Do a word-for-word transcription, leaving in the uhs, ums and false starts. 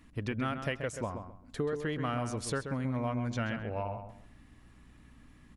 It did not take us long, two or three miles of circling along the giant wall.